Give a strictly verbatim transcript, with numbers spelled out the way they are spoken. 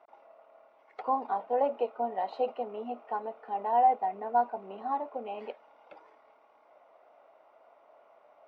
ކޮން އަތޮޅެއްގެ ކޮން ރަށެއްގެ މީހެއް ކަމެއް ކަނޑާޅައި ދަންނަވާކަށް މިހާރަކު ނޭނގެ